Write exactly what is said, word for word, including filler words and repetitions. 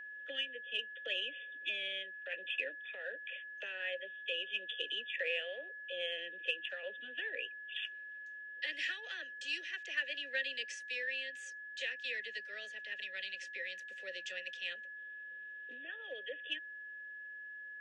going to take place in Frontier Park by the Stage and Katy Trail in Saint Charles, Missouri. And how, um, do you have to have any running experience, Jackie, or do the girls have to have any running experience before they join the camp? No, this camp